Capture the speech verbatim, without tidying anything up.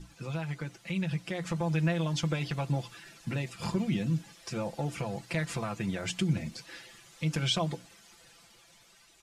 Het was eigenlijk het enige kerkverband in Nederland zo'n beetje wat nog bleef groeien, terwijl overal kerkverlating juist toeneemt. Interessant